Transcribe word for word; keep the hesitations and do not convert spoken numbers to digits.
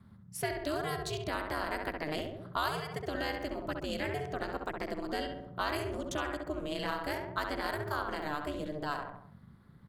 Sir Dorabji Tata அறக்கட்டளை ஆயிரத்தி தொள்ளாயிரத்தி முப்பத்தி இரண்டில் தொடங்கப்பட்டது முதல் அரை நூற்றாண்டுக்கும் மேலாக அதன் அறங்காவலராக இருந்தார்.